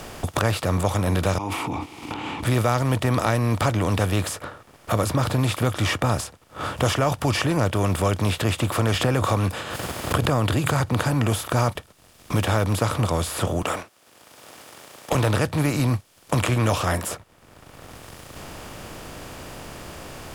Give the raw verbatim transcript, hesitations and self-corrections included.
Brecht am Wochenende darauf fuhr. Wir waren mit dem einen Paddel unterwegs, aber es machte nicht wirklich Spaß. Das Schlauchboot schlingerte und wollte nicht richtig von der Stelle kommen. Britta und Rike hatten keine Lust gehabt, mit halben Sachen rauszurudern. Und dann retten wir ihn und kriegen noch eins.